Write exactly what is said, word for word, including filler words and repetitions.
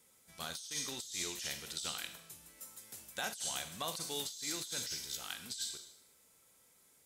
by a single seal chamber design. That's why multiple seal sentry designs with